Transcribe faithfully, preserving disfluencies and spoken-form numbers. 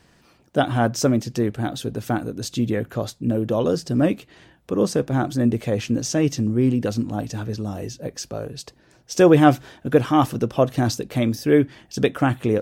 That had something to do perhaps with the fact that the studio cost no dollars to make, but also perhaps an indication that Satan really doesn't like to have his lies exposed. Still, we have a good half of the podcast that came through. It's a bit crackly at